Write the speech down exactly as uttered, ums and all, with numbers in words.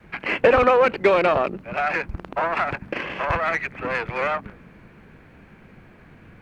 They don't know what's going on. And I, all I, all I can say is, well,